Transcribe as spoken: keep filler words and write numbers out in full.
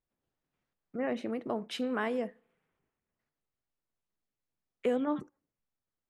Meu, eu achei muito bom. Tim Maia. Eu não.